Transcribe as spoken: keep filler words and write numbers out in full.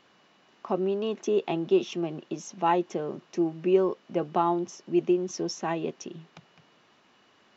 community engagement is vital to build the bonds within society